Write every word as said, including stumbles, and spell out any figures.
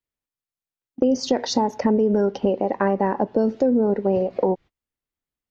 These structures can be located either above the roadway or